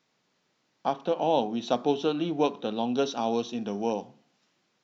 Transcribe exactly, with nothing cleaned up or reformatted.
after all we supposedly work the longest hours in the world